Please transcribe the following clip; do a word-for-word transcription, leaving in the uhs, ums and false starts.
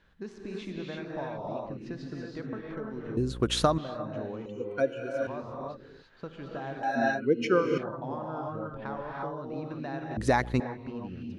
This species of inequality consists in the different privileges which some men enjoy to the prejudice of others, such as that of being richer, more honored, more powerful, and even that of exacting obedience.